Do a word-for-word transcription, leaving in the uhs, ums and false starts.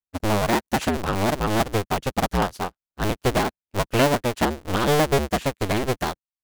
गोऱ्यात तशी भांगर भांगर देवपाची प्रथा आसा आनी कित्याक व्हंकले वटेच्यान नाल्ल बीन तशें कितेंय दितात.